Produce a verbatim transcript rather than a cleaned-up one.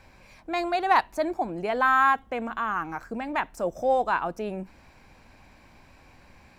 แม่งไม่ได้แบบเส้นผมเลียราดเต็มอ่างอะคือแม่งแบบโสโครกอะเอาจริง